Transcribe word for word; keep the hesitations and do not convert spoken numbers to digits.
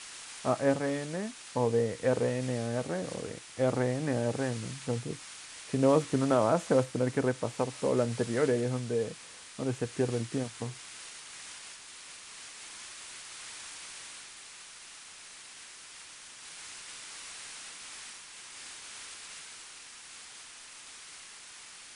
a R N o de R N a R o de R N a R N. Entonces, si no vas con una base, vas a tener que repasar todo lo anterior y ahí es donde, donde se pierde el tiempo.